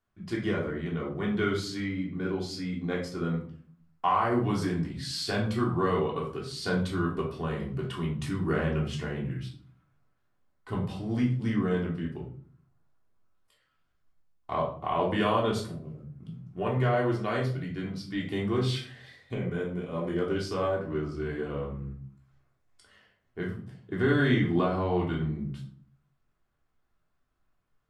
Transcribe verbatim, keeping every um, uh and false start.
together, you know, window seat, middle seat next to them. I was in the center row of the center of the plane between two random strangers. Completely random people. I'll, I'll be honest, one guy was nice, but he didn't speak English. And then on the other side was a, um, a, a very loud and